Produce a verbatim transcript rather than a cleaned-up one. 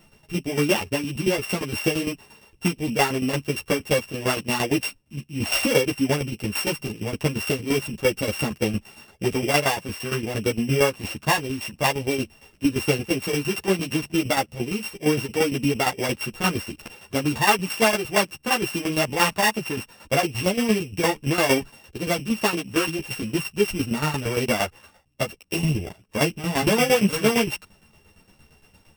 people react. Now, you do have some of the same people down in Memphis protesting right now, which you should if you want to be consistent. You want to come to Saint Louis and protest something with a white officer. You want to go to New York or Chicago, you should probably do the same thing. So is this going to just be about police, or is it going to be about white supremacy? Now, it'd be hard to sell it as white supremacy when you have black officers, but I genuinely don't know, because I do find it very interesting. This this was not on the radar of anyone, right? No, no one's, no one's